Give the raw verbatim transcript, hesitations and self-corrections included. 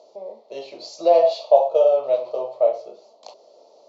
they should slash hawker rental prices.